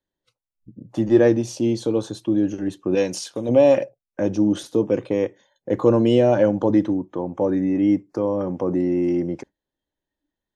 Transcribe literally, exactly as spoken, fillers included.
Ti direi di sì solo se studio giurisprudenza. Secondo me è giusto perché economia è un po' di tutto, un po' di diritto e un po' di